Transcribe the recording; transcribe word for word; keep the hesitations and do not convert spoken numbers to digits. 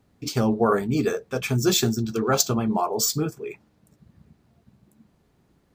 detail where I need it that transitions into the rest of my model smoothly.